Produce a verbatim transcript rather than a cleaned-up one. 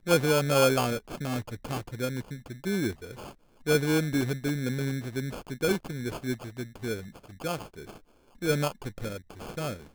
whether or no a riot sniper type had anything to do with this, whether Indy had been the means of instigating this rigid adherence to justice, we are not prepared to say.